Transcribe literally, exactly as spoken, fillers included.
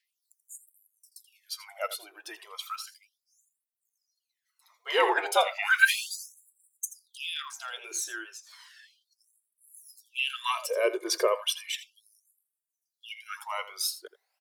Something absolutely ridiculous for us to be. But yeah, we're going to talk. Yeah, starting this series. We have a lot to add to this conversation. Human Lab is